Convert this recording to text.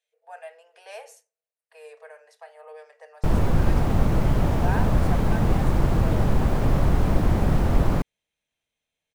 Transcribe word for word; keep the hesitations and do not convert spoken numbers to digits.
bueno, en inglés, que pero en español obviamente no es así.